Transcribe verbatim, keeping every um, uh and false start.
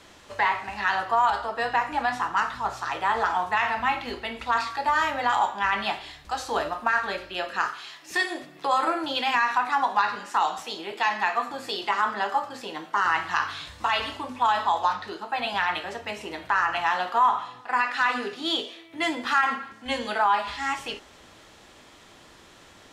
แบ็กนะคะแล้วก็ตัวเบลแบ็กเนี่ยมันสามารถถอดสายด้านหลังออกได้ทำให้ถือเป็นคลัชก็ได้เวลาออกงานเนี่ยก็สวยมากๆเลยทีเดียวค่ะซึ่งตัวรุ่นนี้นะคะเขาทำออกมาถึงสองสีด้วยกันค่ะก็คือสีดำแล้วก็คือสีน้ำตาลค่ะใบที่คุณพลอยหอวังถือเข้าไปในงานเนี่ยก็จะเป็นสีน้ำตาลนะคะแล้วก็ราคาอยู่ที่ หนึ่งพันหนึ่งร้อยห้าสิบ